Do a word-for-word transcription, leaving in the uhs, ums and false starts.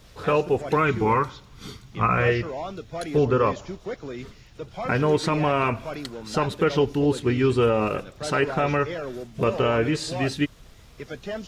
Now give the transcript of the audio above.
help of pry bar, I pulled it off. I know some uh, some special tools we use a side hammer, but uh, this this